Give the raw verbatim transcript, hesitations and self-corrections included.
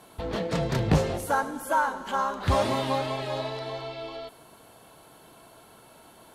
สรรสร้างทางคน